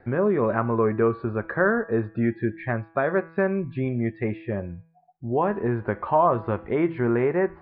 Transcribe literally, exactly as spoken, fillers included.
Familial amyloidosis occur is due to transthyretin gene mutation. What is the cause of age-related